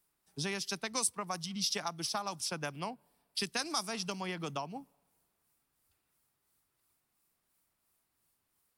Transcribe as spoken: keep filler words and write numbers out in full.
że jeszcze tego sprowadziliście, aby szalał przede mną? Czy ten ma wejść do mojego domu?